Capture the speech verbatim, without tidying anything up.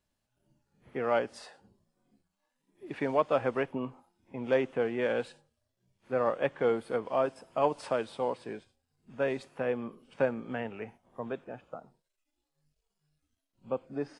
he writes, if in what I have written in later years there are echoes of outside sources, they stem, stem mainly from Wittgenstein. But this